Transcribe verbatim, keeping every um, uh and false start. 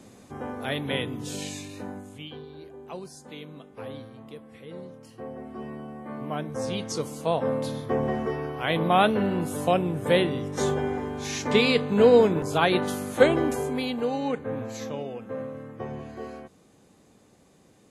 Ein Mensch wie aus dem Ei gepellt, man sieht sofort, ein Mann von Welt, steht nun seit fünf Minuten schon